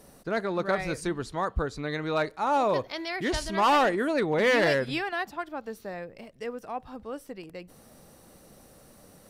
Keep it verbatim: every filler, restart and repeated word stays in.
They're not going to look right. up to the super smart person. They're going to be like, oh, and they're you're smart. You're really weird. You, you and I talked about this, though. It, it was all publicity. They